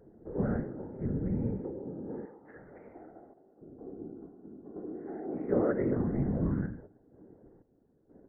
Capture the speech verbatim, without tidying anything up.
You're the only one.